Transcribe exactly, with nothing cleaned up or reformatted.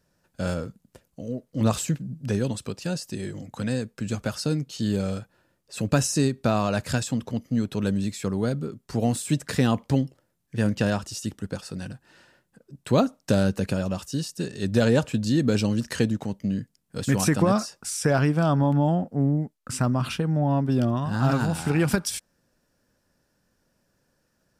Euh, on, on a reçu d'ailleurs dans ce podcast, et on connaît plusieurs personnes qui euh, sont passées par la création de contenu autour de la musique sur le web pour ensuite créer un pont vers une carrière artistique plus personnelle. Toi, tu as ta carrière d'artiste, et derrière, tu te dis, bah, j'ai envie de créer du contenu euh, sur Internet. Mais tu sais quoi ? C'est arrivé à un moment où ça marchait moins bien. Ah. Avant Fury, en fait...